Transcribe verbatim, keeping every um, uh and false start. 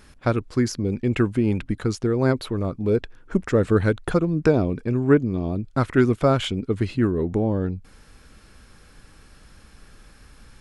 Had a policeman intervened because their lamps were not lit, Hoopdriver had cut 'em down and ridden on, after the fashion of a hero born.